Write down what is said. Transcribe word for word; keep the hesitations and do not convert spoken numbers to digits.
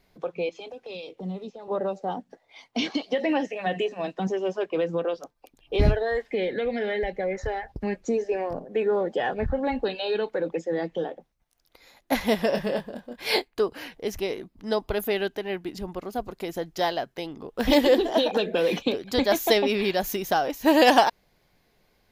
porque siento que tener visión borrosa, yo tengo astigmatismo, entonces eso que ves borroso. Y la verdad es que luego me duele la cabeza muchísimo. Digo, ya, mejor blanco y negro, pero que se vea claro. Tú, es que no prefiero tener visión borrosa porque esa ya la tengo. Exacto, de que... Yo ya sé vivir así, ¿sabes?